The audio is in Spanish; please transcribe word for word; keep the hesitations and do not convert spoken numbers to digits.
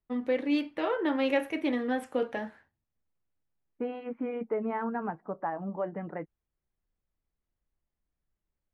Un perrito, no me digas que tienes mascota. Sí, sí, tenía una mascota, un Golden Retriever.